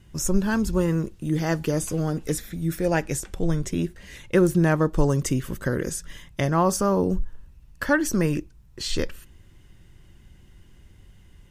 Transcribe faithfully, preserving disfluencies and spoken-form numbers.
Sometimes when you have guests on, it's, you feel like it's pulling teeth. It was never pulling teeth with Curtis. And also, Curtis made shit.